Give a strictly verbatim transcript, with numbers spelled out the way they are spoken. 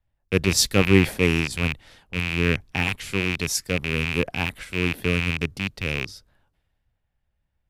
the discovery phase, when when you're actually discovering, you're actually filling in the details.